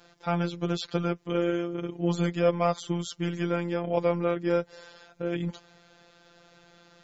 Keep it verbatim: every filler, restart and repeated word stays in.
tanish-bilish qilib, o'ziga maxsus belgilangan odamlarga